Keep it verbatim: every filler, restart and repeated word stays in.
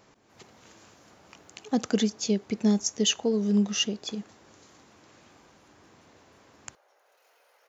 открытие пятнадцатой школы в ингушетии